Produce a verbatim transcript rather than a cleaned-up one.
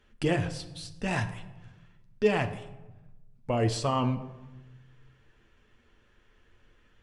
gasps, "Daddy, Daddy," by some